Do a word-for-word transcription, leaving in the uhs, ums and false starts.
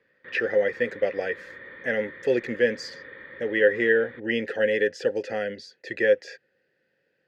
Sure how I think about life, and I'm fully convinced that we are here, reincarnated several times, to get